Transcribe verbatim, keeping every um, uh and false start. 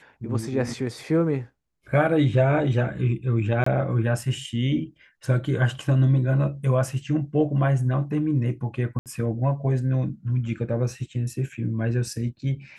E você já assistiu esse filme? Cara, já, já, eu já, eu já assisti, só que acho que, se eu não me engano, eu assisti um pouco, mas não terminei, porque aconteceu alguma coisa no, no dia que eu estava assistindo esse filme, mas eu sei que